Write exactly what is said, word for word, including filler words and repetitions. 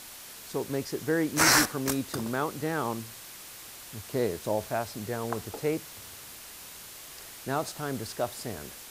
So it makes it very easy for me to mount down. Okay, it's all fastened down with the tape. Now it's time to scuff sand.